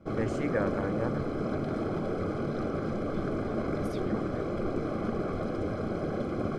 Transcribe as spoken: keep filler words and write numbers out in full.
Investigar, tá ligado?